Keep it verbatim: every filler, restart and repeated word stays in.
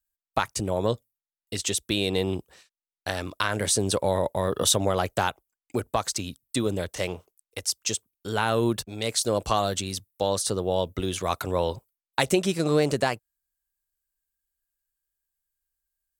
back to normal is just being in um, Anderson's or, or or somewhere like that with Boxty doing their thing. It's just loud, makes no apologies, balls to the wall, blues rock and roll. I think he can go into that